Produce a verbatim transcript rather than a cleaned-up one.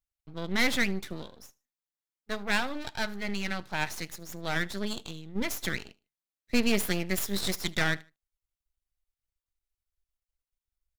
measuring tools. The realm of the nanoplastics was largely a mystery. Previously, this was just a dark